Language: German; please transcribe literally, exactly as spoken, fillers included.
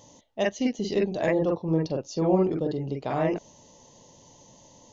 Er zieht sich irgendeine Dokumentation über den legalen